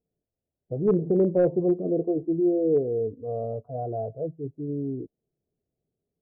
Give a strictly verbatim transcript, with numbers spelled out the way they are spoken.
तभी mission impossible का मेरे को इसीलिए अ, ख्याल आया था क्योंकि